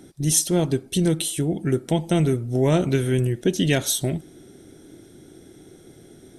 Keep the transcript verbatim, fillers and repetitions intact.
L'histoire de Pinocchio, le pantin de bois devenu petit garçon.